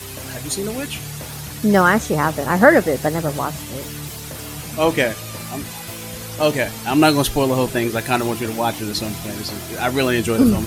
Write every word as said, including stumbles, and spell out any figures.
Have you seen The Witch? No, I actually haven't. I heard of it, but never watched it. Okay. I'm, okay. I'm not going to spoil the whole thing because I kind of want you to watch it at some point. Is, I really enjoyed the film.